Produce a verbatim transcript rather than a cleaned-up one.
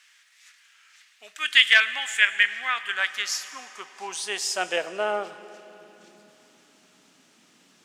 On peut également faire mémoire de la question que posait saint Bernard